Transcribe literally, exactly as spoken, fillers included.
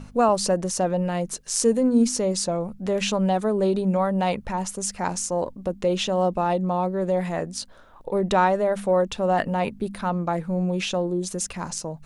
Well, said the seven knights, sithen ye say so, there shall never lady nor knight pass this castle, but they shall abide maugre their heads, or die therefore till that knight be come by whom we shall lose this castle.